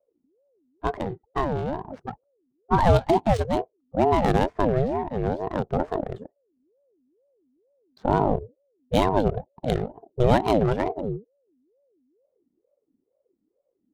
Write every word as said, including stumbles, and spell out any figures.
Okay. Oh, yeah. Well, I heard of it. We had it for a year and it was outdoor fundraiser. So, yeah, we, you know, we went into it, right?